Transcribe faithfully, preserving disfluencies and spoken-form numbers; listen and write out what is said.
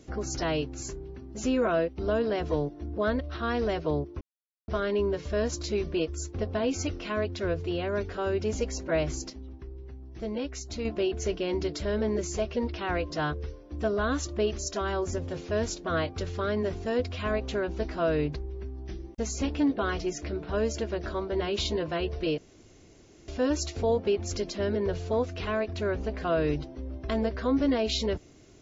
states zero, low level, one, high level. Combining the first two bits, the basic character of the error code is expressed. The next two beats again determine the second character. The last beat styles of the first byte define the third character of the code. The second byte is composed of a combination of eight bits. The first four bits determine the fourth character of the code. And the combination of